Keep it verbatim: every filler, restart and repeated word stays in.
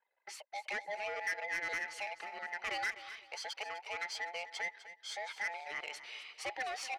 Esos que no quieren ser de hecho sus familiares. Se produce